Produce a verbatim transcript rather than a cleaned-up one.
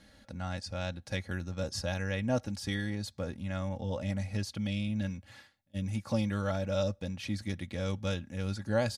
the night, so I had to take her to the vet Saturday. Nothing serious, but, you know, a little antihistamine, and, and he cleaned her right up, and she's good to go. But it was aggressive.